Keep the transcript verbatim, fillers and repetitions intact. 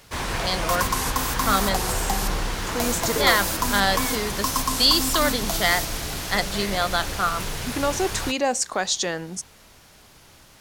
and or comments. Please do. Yeah, uh, to the, the sorting chat at gmail dot com. You can also tweet us questions.